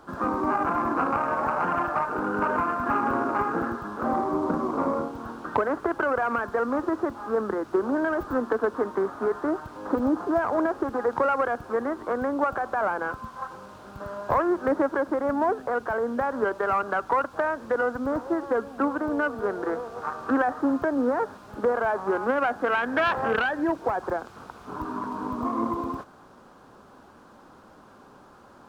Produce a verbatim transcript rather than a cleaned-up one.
Con este programa del mes de septiembre de mil novecientos ochenta y siete se inicia una serie de colaboraciones en lengua catalana. Hoy les ofreceremos el calendario de la onda corta de los meses de octubre y noviembre y las sintonías de Radio Nueva Zelanda y Radio cuatro.